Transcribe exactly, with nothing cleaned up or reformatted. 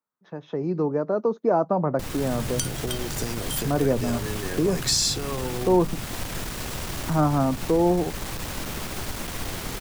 श शहीद हो गया था तो उसकी आत्मा भटकती है यहाँ पे। मर गया था, ठीक है। तो हाँ हाँ तो